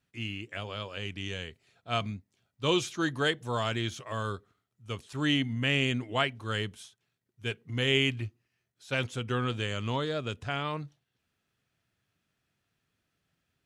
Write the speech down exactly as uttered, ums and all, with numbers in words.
E L L A D A. Um, those three grape varieties are the three main white grapes that made San Sadurno de Anoia, the town.